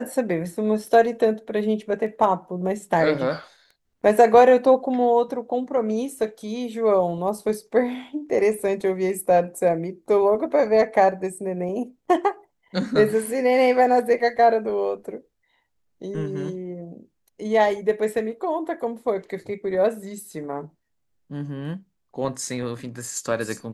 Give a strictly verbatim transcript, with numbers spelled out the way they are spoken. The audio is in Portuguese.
de saber, vai ser uma história e tanto pra gente bater papo mais tarde. Aham. Mas agora eu tô com um outro compromisso aqui, João. Nossa, foi super interessante ouvir a história do seu amigo. Tô louca pra ver a cara desse neném. Ver se esse neném vai nascer com a cara do outro. Uhum. E, e aí depois você me conta como foi, porque eu fiquei curiosíssima. Uhum. Conto sim o fim dessa história daqui a um